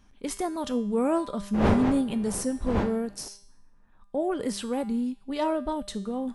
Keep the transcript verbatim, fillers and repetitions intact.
Is there not a world of meaning in the simple words? All is ready, we are about to go.